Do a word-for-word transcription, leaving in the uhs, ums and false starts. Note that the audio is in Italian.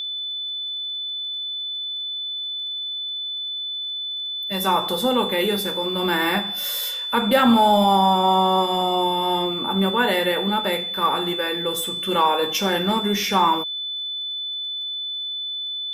Esatto, solo che io secondo me abbiamo, a mio parere, una pecca a livello strutturale, cioè non riusciamo